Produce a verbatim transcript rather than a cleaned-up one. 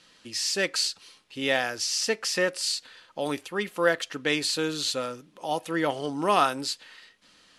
six. He has six hits, only three for extra bases, uh, all three are home runs.